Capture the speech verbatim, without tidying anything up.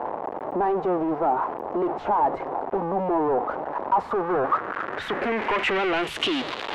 Niger River, Lake Chad, Olumo Rock, Aso Rock, Supreme Cultural Landscape,